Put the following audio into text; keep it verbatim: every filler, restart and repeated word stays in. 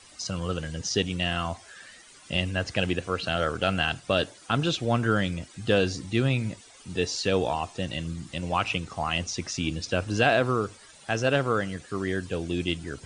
So I'm living in a city now, and that's going to be the first time I've ever done that. But I'm just wondering, does doing this so often and, and watching clients succeed and stuff, does that ever, has that ever in your career diluted your